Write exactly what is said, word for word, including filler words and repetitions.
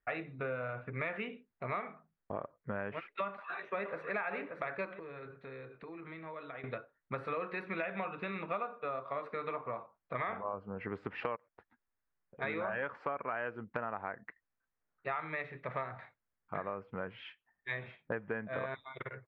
لعيب آه، في دماغي، تمام. اه وانت ماشي. تقعد تسالني شويه اسئله عليه، بس بعد كده ت- ت- تقول مين هو اللعيب ده. بس لو قلت اسم اللعيب مرتين غلط آه، خلاص كده دورك راح، تمام. خلاص ماشي بس بشرط، اللي ايوه هيخسر هيعزم تاني على حاجة. يا عم ماشي اتفقنا. خلاص ماشي. ماشي. ابدأ انت آه، بقى.